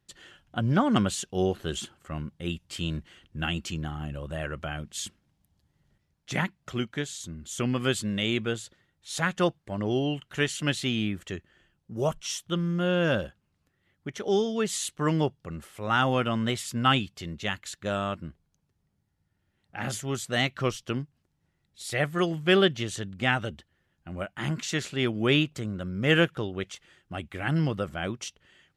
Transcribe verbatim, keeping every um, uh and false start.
anonymous authors from eighteen ninety-nine or thereabouts. Jack Clucas and some of his neighbours sat up on old Christmas Eve to watch the myrrh, which always sprung up and flowered on this night in Jack's garden. As was their custom, several villagers had gathered and were anxiously awaiting the miracle which my grandmother vouched